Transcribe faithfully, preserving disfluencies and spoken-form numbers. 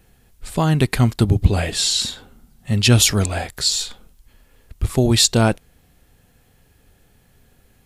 Find a comfortable place and just relax before we start.